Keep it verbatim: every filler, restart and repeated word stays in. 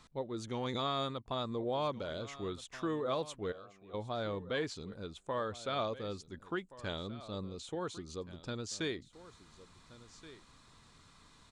What was going on upon the Wabash was true elsewhere in the Ohio Basin as far south as the creek towns on the sources of the Tennessee.